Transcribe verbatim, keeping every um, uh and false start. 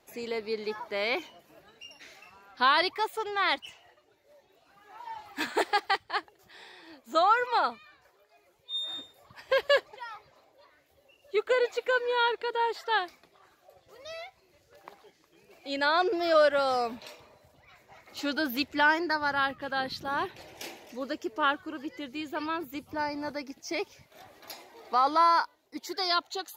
ile birlikte. Harikasın Mert. Zor mu? Yukarı çıkamıyor arkadaşlar. Bu ne? İnanmıyorum. Şurada zipline de var arkadaşlar. Buradaki parkuru bitirdiği zaman zipline'a da gidecek. Vallahi üçü de yapacak